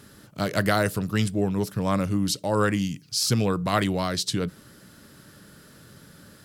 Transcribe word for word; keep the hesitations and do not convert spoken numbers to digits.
a, a guy from Greensboro, North Carolina, who's already similar body-wise to a